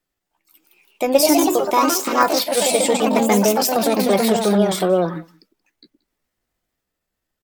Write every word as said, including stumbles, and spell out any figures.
També són importants en altres processos independents dels complexos d'unió cel·lular.